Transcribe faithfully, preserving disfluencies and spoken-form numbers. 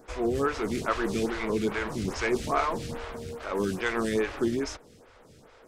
cores of every building loaded in from the save file that were generated previously.